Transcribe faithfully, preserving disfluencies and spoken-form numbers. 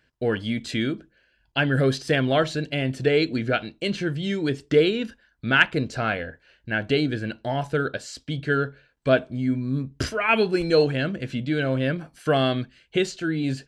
or YouTube. I'm your host, Sam Larson, and today we've got an interview with Dave McIntyre. Now, Dave is an author, a speaker, but you probably know him, if you do know him, from History's